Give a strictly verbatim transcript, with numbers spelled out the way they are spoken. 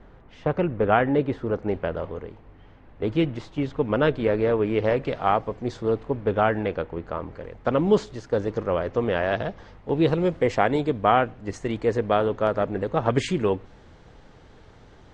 शक्ल बिगाड़ने की सूरत नहीं पैदा हो रही। देखिए, जिस चीज़ को मना किया गया वो ये है कि आप अपनी सूरत को बिगाड़ने का कोई काम करें। तनम्मुस जिसका जिक्र रवायतों में आया है वो भी असल में पेशानी के बाद, जिस तरीके से बाज़ औक़ात आपने देखा हबशी लोग